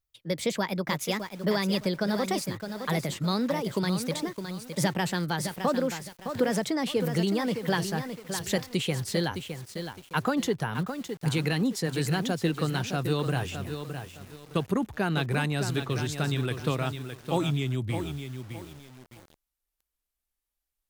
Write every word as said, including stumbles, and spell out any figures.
By przyszła edukacja była nie tylko nowoczesna, ale też mądra i humanistyczna? Zapraszam Was w podróż, która zaczyna się w glinianych klasach sprzed tysięcy lat, a kończy tam, gdzie granice wyznacza tylko nasza wyobraźnia. To próbka nagrania z wykorzystaniem lektora o imieniu Bill.